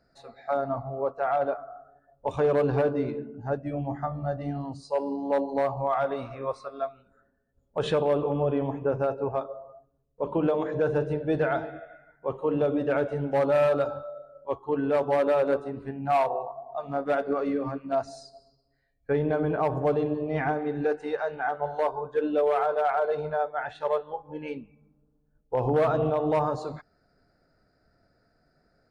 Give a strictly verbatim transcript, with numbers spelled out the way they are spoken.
سبحانه وتعالى، وخير الهدي هدي محمد صلى الله عليه وسلم، وشر الأمور محدثاتها، وكل محدثة بدعة، وكل بدعة ضلالة، وكل ضلالة في النار. أما بعد، أيها الناس، فإن من أفضل النعم التي أنعم الله جل وعلا علينا معشر المؤمنين، وهو أن الله سبحانه